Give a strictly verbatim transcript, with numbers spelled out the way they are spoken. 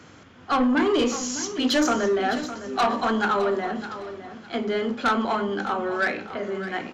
Oh, mine is peaches on the left, or on our left, and then plum on our right, as in like